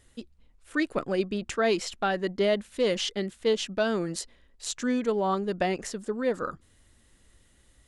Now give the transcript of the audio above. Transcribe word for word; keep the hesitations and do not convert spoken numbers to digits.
frequently be traced by the dead fish and fish bones strewed along the banks of the river.